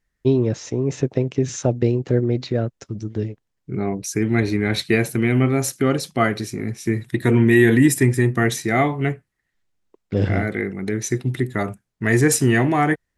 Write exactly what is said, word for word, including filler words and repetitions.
assim, você tem que saber intermediar tudo daí. Não, você imagina, eu acho que essa também é uma das piores partes, assim, né? Você fica no meio ali, você tem que ser imparcial, né? Aham. Caramba, deve ser complicado. Mas, assim, é uma área